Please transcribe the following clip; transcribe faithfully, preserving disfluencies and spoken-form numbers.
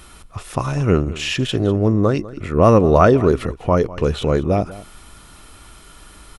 A fire and shooting in one night is rather lively for a quiet place like that.